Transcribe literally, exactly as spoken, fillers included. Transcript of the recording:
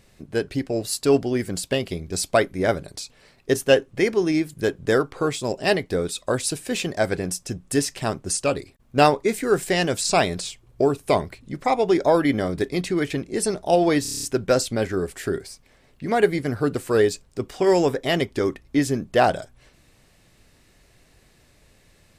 that people still believe in spanking despite the evidence. It's that they believe that their personal anecdotes are sufficient evidence to discount the study. Now, if you're a fan of science, or thunk, you probably already know that intuition isn't always the best measure of truth. You might have even heard the phrase, the plural of anecdote isn't data.